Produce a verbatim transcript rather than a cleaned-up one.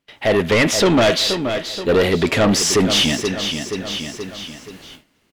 had advanced so much that it had become sentient.